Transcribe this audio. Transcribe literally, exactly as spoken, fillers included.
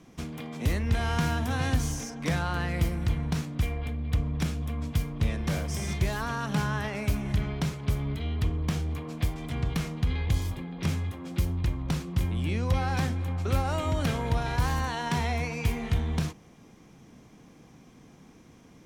In the sky, in the sky, you are blown away.